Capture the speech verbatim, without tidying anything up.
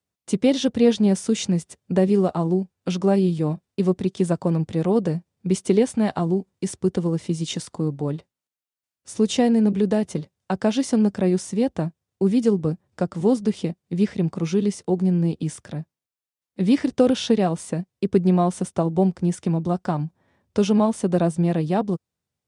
Теперь же прежняя сущность давила Аллу, жгла ее, и вопреки законам природы, бестелесная Аллу испытывала физическую боль. Случайный наблюдатель, окажись он на краю света, увидел бы, как в воздухе вихрем кружились огненные искры. Вихрь то расширялся и поднимался столбом к низким облакам, то сжимался до размера яблок,